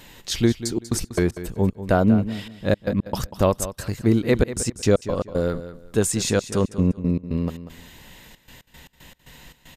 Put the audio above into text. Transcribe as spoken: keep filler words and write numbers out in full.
die Schlüsse auslöst. Und dann äh, macht tatsächlich, weil eben, das ist ja, äh, das ist ja so ein